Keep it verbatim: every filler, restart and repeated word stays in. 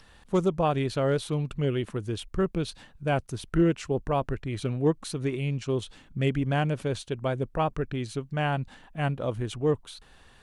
For the bodies are assumed merely for this purpose, that the spiritual properties and works of the angels may be manifested by the properties of man and of his works.